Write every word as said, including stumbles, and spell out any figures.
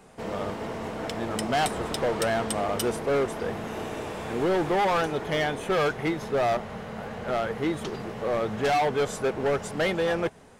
uh, in a master's program uh, this Thursday. And Will Dorr in the tan shirt, he's uh, uh, he's a geologist that works mainly in the